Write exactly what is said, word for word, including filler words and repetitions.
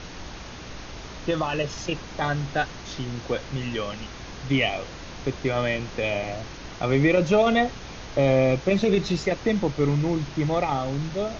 che vale settantacinque milioni di euro. Effettivamente avevi ragione. Eh, penso che ci sia tempo per un ultimo round.